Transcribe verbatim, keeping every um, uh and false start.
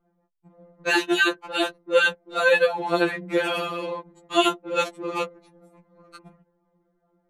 I don't wanna go.